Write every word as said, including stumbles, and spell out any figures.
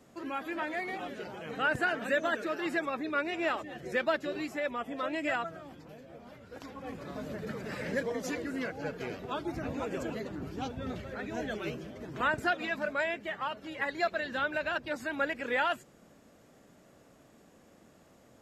माफी मांगेंगे? हाँ साहब, ज़ेबा चौधरी से माफी मांगेंगे आप? ज़ेबा चौधरी से माफी मांगेंगे आप? पीछे क्यों नहीं हट जाते? खान साहब ये फरमाएं कि आपकी अहलिया पर इल्जाम लगा कि उसने मलिक रियाज